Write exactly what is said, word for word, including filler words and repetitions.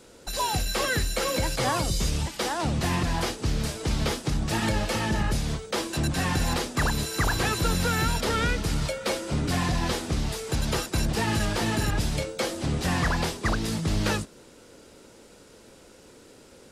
Let's go. Let's go. It's the bell ring.